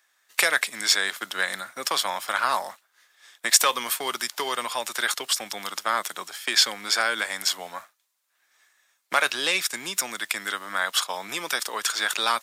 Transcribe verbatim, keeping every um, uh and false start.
kerk in de zee verdwenen. Dat was wel een verhaal. En ik stelde me voor dat die toren nog altijd rechtop stond onder het water, dat de vissen om de zuilen heen zwommen. Maar het leefde niet onder de kinderen bij mij op school. Niemand heeft ooit gezegd, laat